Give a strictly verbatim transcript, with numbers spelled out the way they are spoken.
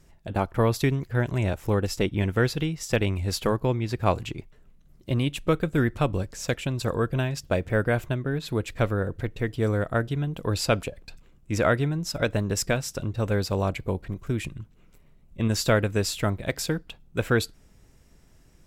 a doctoral student currently at Florida State University studying historical musicology. In each book of the Republic, sections are organized by paragraph numbers which cover a particular argument or subject. These arguments are then discussed until there is a logical conclusion. In the start of this Strunk excerpt, the first